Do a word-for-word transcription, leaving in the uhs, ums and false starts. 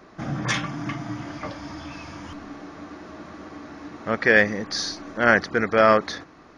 Okay, it's uh, it's been about